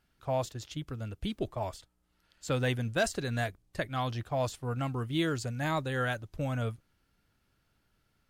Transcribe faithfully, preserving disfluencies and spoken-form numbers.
cost is cheaper than the people cost. So they've invested in that technology cost for a number of years, and now they're at the point of